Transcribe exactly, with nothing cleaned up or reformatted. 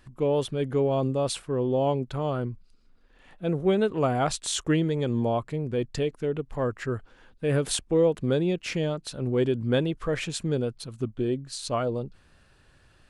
Gauls may go on thus for a long time, and when at last, screaming and mocking, they take their departure, they have spoilt many a chance and wasted many precious minutes of the big, silent,